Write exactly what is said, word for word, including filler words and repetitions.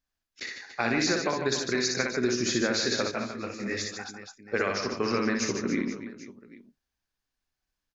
Arisa poc després tracta de suïcidar-se saltant per la finestra, però sortosament sobreviu.